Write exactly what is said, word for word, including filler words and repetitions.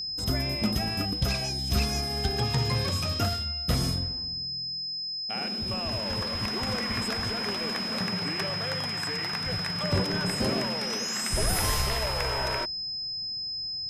And now, ladies and gentlemen, the amazing Ernesto.